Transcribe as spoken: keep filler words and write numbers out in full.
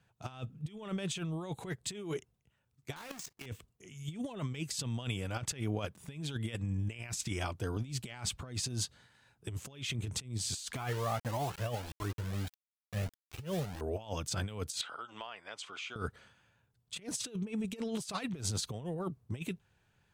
Uh, do want to mention real quick, too, guys, if you want to make some money, and I'll tell you what, things are getting nasty out there with these gas prices. Inflation continues to skyrocket. All hell is breaking loose and killing your wallets. I know it's hurting mine, that's for sure. Chance to maybe get a little side business going or make it